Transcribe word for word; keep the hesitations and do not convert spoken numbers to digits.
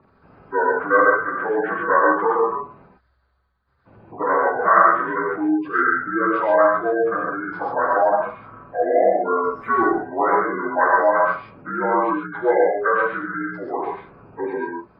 The genetic control just got over. We're going to have a package that includes a D X I twelve ten from Micronics, along with two brand new Micronics B R Z twelve S G D fours. Those are